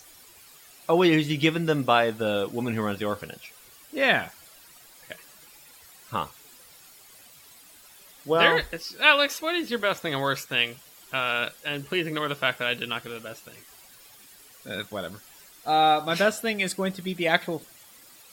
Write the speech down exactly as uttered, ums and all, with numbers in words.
Oh, wait, is he given them by the woman who runs the orphanage? Yeah. Okay. Huh. Well, it's, Alex, what is your best thing and worst thing? Uh, and please ignore the fact that I did not go to the best thing. Uh, whatever. Uh, my best thing is going to be the actual